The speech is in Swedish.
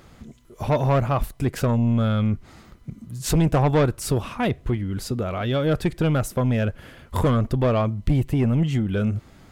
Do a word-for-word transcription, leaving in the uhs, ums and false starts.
har, har haft liksom um, som inte har varit så hype på jul sådär. Jag, jag tyckte det mest var mer skönt att bara bita igenom julen